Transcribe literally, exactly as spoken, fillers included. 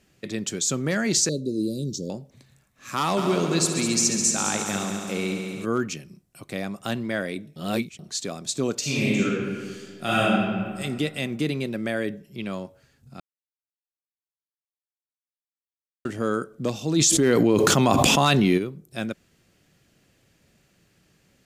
Get into it. So Mary said to the angel, how will this be since I am a virgin? Okay, I'm unmarried. I still, I'm still a teenager. Um, and get and getting into marriage, you know, uh, her, the Holy Spirit will come upon you, and the